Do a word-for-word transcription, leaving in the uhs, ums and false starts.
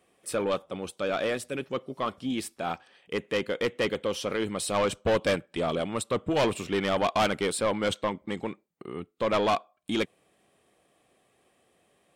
luottamusta, ja eihän sitä nyt voi kukaan kiistää, etteikö, etteikö tuossa ryhmässä olisi potentiaalia. Mun mielestä toi puolustuslinja on ainakin, se on myös ton, niin kuin, todella il...